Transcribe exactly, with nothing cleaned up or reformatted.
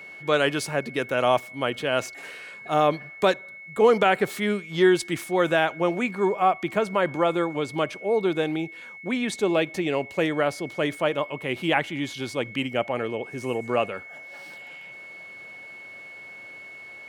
but I just had to get that off my chest. Um, but going back a few years before that, when we grew up, because my brother was much older than me, we used to like to, you know, play wrestle, play fight. Okay, he actually used to just like beating up on her little, his little brother.